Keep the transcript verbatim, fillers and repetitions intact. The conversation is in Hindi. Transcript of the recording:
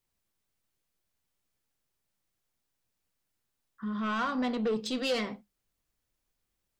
हाँ मैंने बेची भी है।